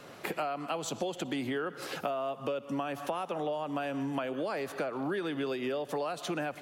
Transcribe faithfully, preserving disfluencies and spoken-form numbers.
Um, I was supposed to be here, uh, but my father-in-law and my, my wife got really, really ill. For the last two and a half